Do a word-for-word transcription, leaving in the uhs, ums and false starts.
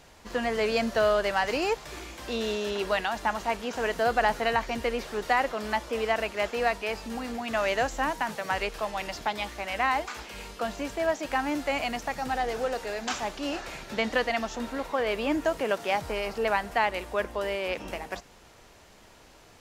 Túnel de viento de Madrid y bueno, estamos aquí sobre todo para hacer a la gente disfrutar con una actividad recreativa que es muy muy novedosa, tanto en Madrid como en España en general. Consiste básicamente en esta cámara de vuelo que vemos aquí. Dentro tenemos un flujo de viento que lo que hace es levantar el cuerpo de, de la persona